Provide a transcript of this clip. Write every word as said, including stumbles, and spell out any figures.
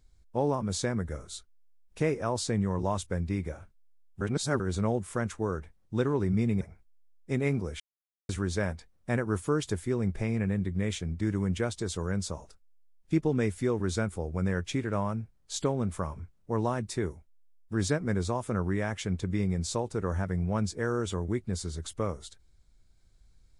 Hola mis amigos. Que el Señor los bendiga. Resentment is an old French word, literally meaning in English is resent, and it refers to feeling pain and indignation due to injustice or insult. People may feel resentful when they are cheated on, stolen from, or lied to. Resentment is often a reaction to being insulted or having one's errors or weaknesses exposed.